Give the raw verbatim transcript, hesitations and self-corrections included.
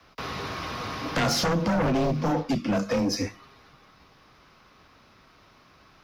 Casota, Olimpo y Platense.